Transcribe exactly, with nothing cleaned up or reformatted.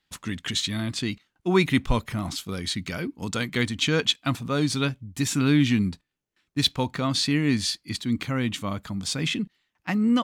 Off-Grid Christianity, a weekly podcast for those who go or don't go to church and for those that are disillusioned. This podcast series is to encourage via conversation and not